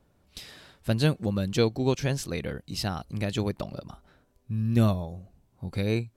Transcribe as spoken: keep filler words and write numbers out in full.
反正我们就 Google Translator 一下，应该就会懂了嘛。No，OK，、okay?